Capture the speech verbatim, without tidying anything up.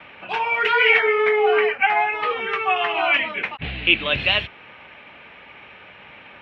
Are you out of your mind? He'd like that.